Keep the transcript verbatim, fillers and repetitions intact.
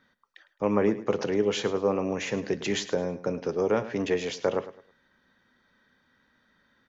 El marit, per trair la seva dona amb una xantatgista encantadora, fingeix estar refredat.